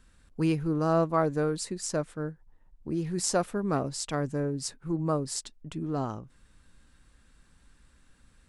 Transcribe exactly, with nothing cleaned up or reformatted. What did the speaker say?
We who love are those who suffer. We who suffer most are those who most do love.